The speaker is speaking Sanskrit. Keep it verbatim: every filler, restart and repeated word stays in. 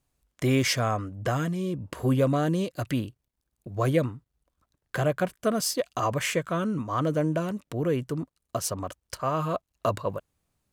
तेषां दाने भूयमाने अपि वयं करकर्तनस्य आवश्यकान् मानदण्डान् पूरयितुम् असमर्थाः अभवन्।